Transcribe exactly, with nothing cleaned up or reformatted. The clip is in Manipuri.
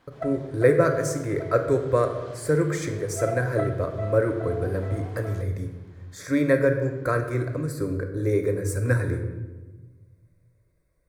ꯄꯨ ꯂꯩꯕꯥꯛ ꯑꯁꯤꯒꯤ ꯑꯇꯣꯞꯄ ꯁꯔꯨꯛꯁꯤꯡꯒ ꯁꯝꯅꯍꯜꯂꯤꯕ ꯃꯔꯨꯑꯣꯏꯕ ꯂꯝꯕꯤ ꯑꯅꯤ ꯂꯩꯔꯤ꯫ ꯁ꯭ꯔꯤꯅꯒꯔꯕꯨ ꯀꯥꯔꯒꯤꯜ ꯑꯃꯁꯨꯡ ꯂꯦꯍꯒꯅ ꯁꯝꯅꯍꯜꯂꯤ꯫